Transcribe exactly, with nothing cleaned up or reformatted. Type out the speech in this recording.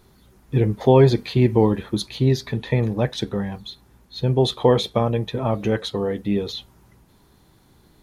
It employs a keyboard whose keys contain lexigrams, symbols corresponding to objects or ideas.